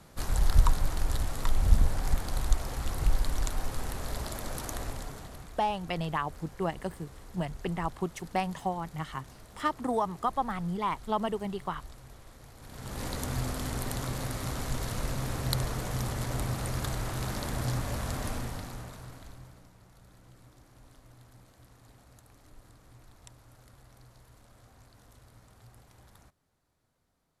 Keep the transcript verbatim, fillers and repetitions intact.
แป้งไปในดาวพุธด้วยก็คือเหมือนเป็นดาวพุธชุบแป้งทอดนะคะภาพรวมก็ประมาณนี้แหละเรามาดูกันดีกว่า